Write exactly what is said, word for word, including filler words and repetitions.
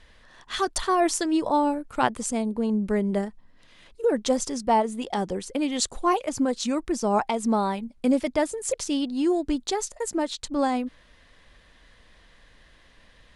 "How tiresome you are!" cried the sanguine Brenda. "You are just as bad as the others, and it is quite as much your bazaar as mine, and if it doesn't succeed, you will be just as much to blame."